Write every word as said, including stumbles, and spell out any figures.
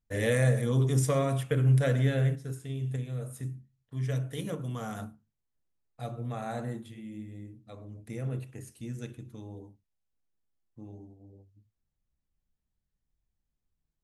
É, eu, eu só te perguntaria antes, assim, tem, se tu já tem alguma, alguma área de, algum tema de pesquisa que tu, tu